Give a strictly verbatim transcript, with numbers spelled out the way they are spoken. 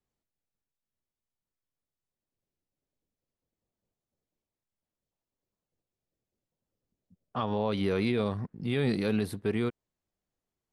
Ah, voglia, io, io alle superiori